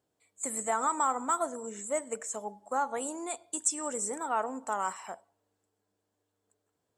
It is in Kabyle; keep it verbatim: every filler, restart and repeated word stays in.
Tebda amermeɣ d wejbad deg tɣeggaḍin i tt-yurzen ɣer umeṭreḥ.